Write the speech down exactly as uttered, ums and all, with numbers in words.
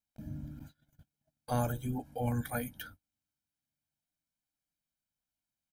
Are you all right?